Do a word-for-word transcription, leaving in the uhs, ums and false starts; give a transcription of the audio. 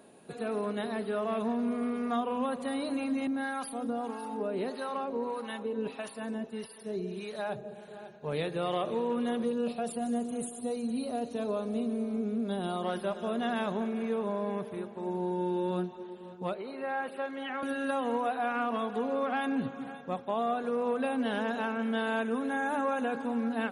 يؤتون أجرهم مرتين بما صبروا ويدرؤون بالحسنة السيئة ويدرؤون بالحسنة السيئة ومما رزقناهم ينفقون وإذا سمعوا اللغو أعرضوا عنه وقالوا لنا أعمالنا ولكم أعمالنا